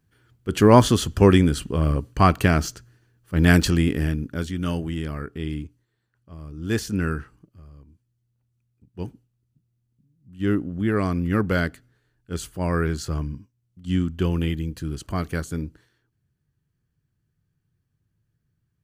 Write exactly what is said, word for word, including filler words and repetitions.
but you're also supporting this uh, podcast financially. And as you know, we are a uh, listener. Um, well, you're we're on your back as far as um, you donating to this podcast. And